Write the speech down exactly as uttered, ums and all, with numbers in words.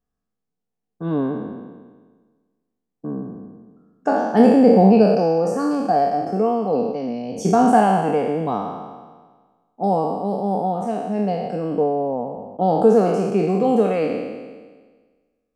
음. 음. 그러니까 아니 근데 거기가 또 상해가 약간 그런 거 있다며. 지방 사람들의 로마. 어어어어 살 삶의 그런 거. 어 그래서 왠지 이렇게 노동절에